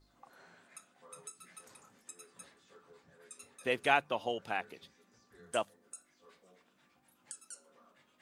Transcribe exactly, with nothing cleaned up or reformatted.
They've got the whole package. The